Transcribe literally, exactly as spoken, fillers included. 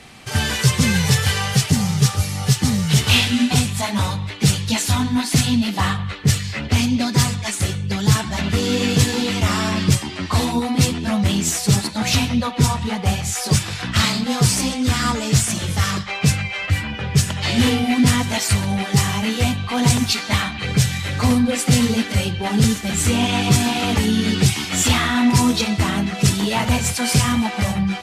Se ne va, prendo dal cassetto la bandiera, come promesso sto uscendo proprio adesso, al mio segnale si va, luna da sola, rieccola in città, con due stelle e tre buoni pensieri, siamo già in tanti, adesso siamo pronti.